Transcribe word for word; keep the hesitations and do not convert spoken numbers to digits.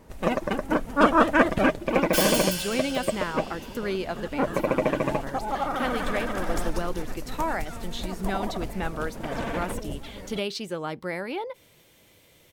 And joining us now are three of the band's founding members. Kylie Draper was the Welders guitarist, and she's known to its members as Rusty. Today she's a librarian